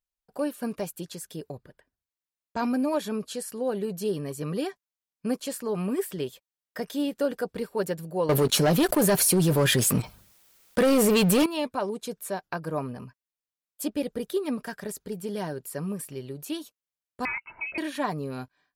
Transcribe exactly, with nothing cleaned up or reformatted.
Какой фантастический опыт. Помножим число людей на Земле на число мыслей, какие только приходят в голову человеку за всю его жизнь. Произведение получится огромным. Теперь прикинем, как распределяются мысли людей по содержанию,